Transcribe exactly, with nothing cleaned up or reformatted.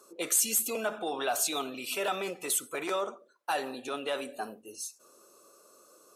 existe una población ligeramente superior al millón de habitantes.